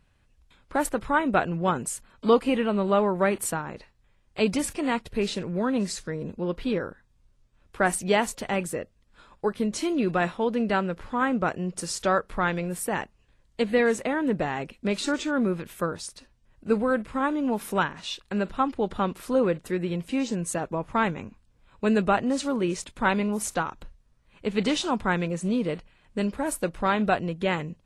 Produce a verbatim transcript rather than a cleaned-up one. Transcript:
Press the Prime button once, located on the lower right side. A Disconnect Patient warning screen will appear. Press Yes to exit, or continue by holding down the Prime button to start priming the set. If there is air in the bag, make sure to remove it first. The word priming will flash, and the pump will pump fluid through the infusion set while priming. When the button is released, priming will stop. If additional priming is needed, then press the Prime button again